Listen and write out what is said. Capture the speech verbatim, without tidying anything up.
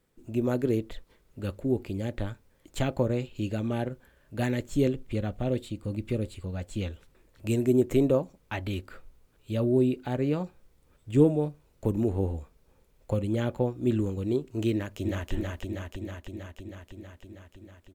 gi Margaret Gakuo Kenyatta chakore higa mar gana achiel piero apar ochiko gi piero ochiko gachiel. Gin gi nyithindo adek, yawuoyi ariyo, Jomo kod Muhoho, kod nyako miluongo ni Ngina Kinaki.